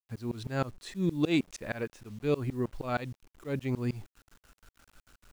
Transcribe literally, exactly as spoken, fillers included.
As it was now too late to add it to the bill, he replied, grudgingly,